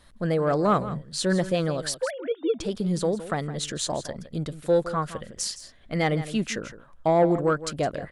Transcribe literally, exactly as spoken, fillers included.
When they were alone, Sir Nathaniel explained that he had taken his old friend Mister Salton into full confidence, and that in future all would work together.